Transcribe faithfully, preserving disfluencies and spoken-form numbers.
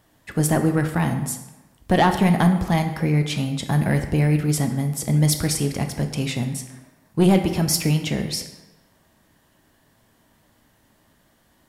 was that we were friends, but after an unplanned career change unearthed buried resentments and misperceived expectations, we had become strangers.